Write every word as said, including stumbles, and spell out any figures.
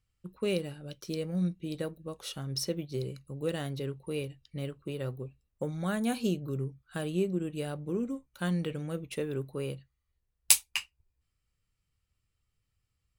Birikwera batairemu omupiira ogu barikushambisa ebigyere ogw'erangi erikwera n'erikwiragura. Omu mwanya ahaiguru hariyo eiguru rya bururu kandi ririmu ebicu ebirikwera.